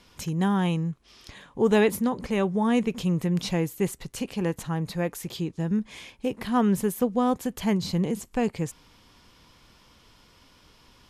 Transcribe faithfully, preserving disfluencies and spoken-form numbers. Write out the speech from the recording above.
eighty-nine. Although it's not clear why the kingdom chose this particular time to execute them, it comes as the world's attention is focused